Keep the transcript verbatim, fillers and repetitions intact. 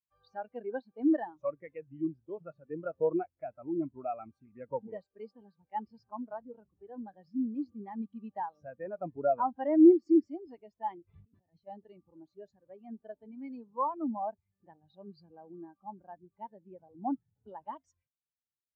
Sort que arriba setembre. Sort que aquest dilluns dos de setembre torna Catalunya en plural amb Sílvia Coppola. Després de les vacances, Com Ràdio recupera el magazín més dinàmic i vital. Setena temporada. En farem mil cinc-cents aquest any. Per això entre informació, servei, entreteniment i bon humor de les onze a la una. Com Ràdio cada dia del món, plegats